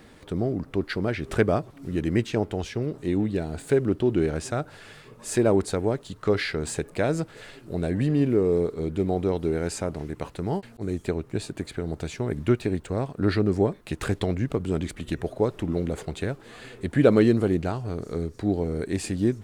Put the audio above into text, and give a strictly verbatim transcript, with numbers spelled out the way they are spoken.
Où le taux de chômage est très bas, où il y a des métiers en tension et où il y a un faible taux de R S A. C'est la Haute-Savoie qui coche cette case. On a huit mille euh, demandeurs de R S A dans le département. On a été retenu à cette expérimentation avec deux territoires. Le Genevois, qui est très tendu, pas besoin d'expliquer pourquoi, tout le long de la frontière. Et puis la moyenne vallée de l'Arve euh, pour euh, essayer